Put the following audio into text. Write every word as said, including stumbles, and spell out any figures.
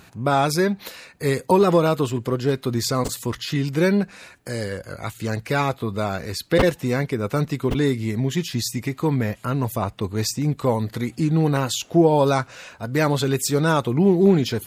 base. Eh, ho lavorato sul progetto di Sounds for Children, eh, affiancato da esperti e anche da tanti colleghi e musicisti che con me hanno fatto questi incontri in una scuola. Abbiamo selezionato, l'Unicef